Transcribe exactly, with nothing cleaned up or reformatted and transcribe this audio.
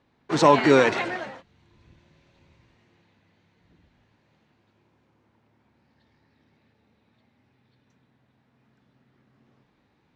It was all good.